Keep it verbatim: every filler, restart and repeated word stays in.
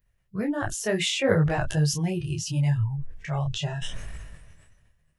"We're not so sure about those ladies, you know," drawled Jeff.